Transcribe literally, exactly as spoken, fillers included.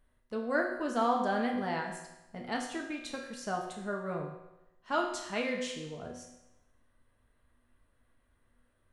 The work was all done at last, and Esther betook herself to her room. How tired she was!